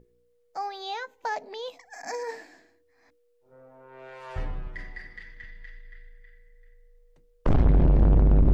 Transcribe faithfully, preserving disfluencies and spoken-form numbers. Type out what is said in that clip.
Oh yeah, fuck me.